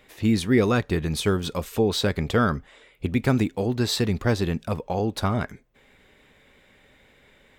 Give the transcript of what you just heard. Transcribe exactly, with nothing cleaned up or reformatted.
If he's re-elected and serves a full second term, he'd become the oldest sitting president of all time.